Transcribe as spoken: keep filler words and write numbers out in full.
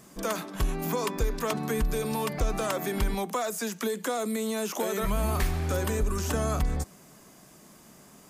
Tá, voltei pra pedir multa da vi mesmo pra se explicar a minha esquadra. Ei, ma, tá me bruxar.